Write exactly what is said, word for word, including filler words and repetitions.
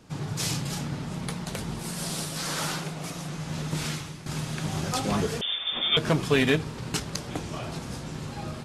That's wonderful. Completed.